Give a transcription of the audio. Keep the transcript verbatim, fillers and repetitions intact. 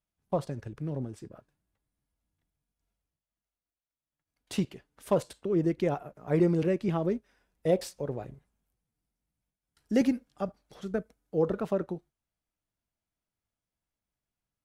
First enthalpy, normal सी बात है, ठीक है। फर्स्ट तो ये देख के आइडिया मिल रहा है कि हाँ भाई एक्स और वाई में, लेकिन अब हो सकता है ऑर्डर का फर्क हो,